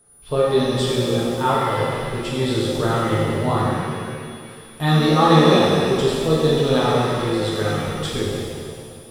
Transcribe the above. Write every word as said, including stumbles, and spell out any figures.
plugged into an outlet which uses ground number one, and the audio in, which is plugged into an outlet that uses ground number two.